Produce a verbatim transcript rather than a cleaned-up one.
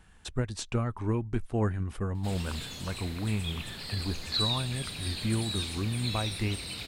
spread its dark robe before him for a moment, like a wing, and withdrawing it, revealed a room by day.